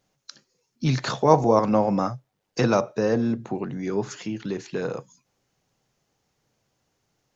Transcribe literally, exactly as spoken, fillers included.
Il croit voir Norma et l'appelle pour lui offrir les fleurs.